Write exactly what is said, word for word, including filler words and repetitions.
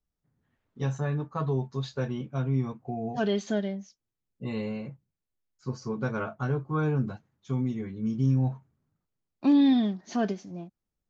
野菜の角を落としたり、あるいはこそうです、そうです。う、えー、そうそう、だからあれを加えるんだ。調味料にみりんを。うん、そうですね。